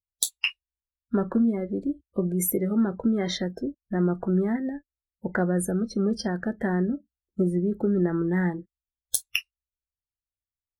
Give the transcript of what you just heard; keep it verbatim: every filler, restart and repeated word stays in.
makumi abiri ogiisireho makumi ashatu na makumi ana okabazamu kimwe kyakataano niziba ikumi na munaana.